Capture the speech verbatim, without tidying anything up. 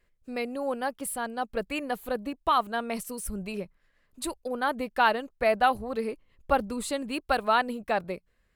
ਮੈਨੂੰ ਉਨ੍ਹਾਂ ਕਿਸਾਨਾਂ ਪ੍ਰਤੀ ਨਫ਼ਰਤ ਦੀ ਭਾਵਨਾ ਮਹਿਸੂਸ ਹੁੰਦੀ ਹੈ ਜੋ ਉਨ੍ਹਾਂ ਦੇ ਕਾਰਨ ਪੈਦਾ ਹੋ ਰਹੇ ਪ੍ਰਦੂਸ਼ਣ ਦੀ ਪਰਵਾਹ ਨਹੀਂ ਕਰਦੇ।